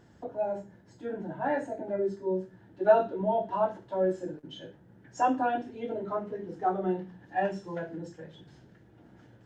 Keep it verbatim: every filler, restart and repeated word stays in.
Class, students in higher secondary schools developed a more participatory citizenship, sometimes even in conflict with government and school administrations.